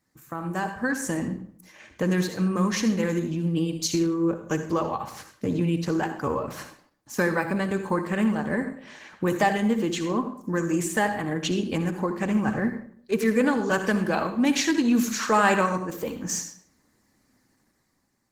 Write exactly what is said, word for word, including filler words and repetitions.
from that person, then there's emotion there that you need to like blow off, that you need to let go of. So I recommend a cord cutting letter with that individual. Release that energy in the cord cutting letter. If you're going to let them go, make sure that you've tried all of the things.